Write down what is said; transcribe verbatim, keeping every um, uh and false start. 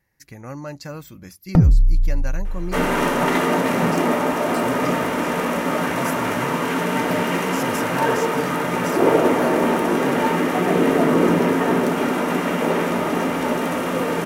que no han manchado sus vestidos y que andarán conmigo.